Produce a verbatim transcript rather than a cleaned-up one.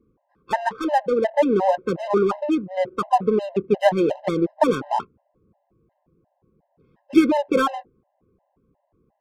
أن كل الدولتين هو السبيل الوحيد للتقدم باتجاه إحلال السلام. إذا كرام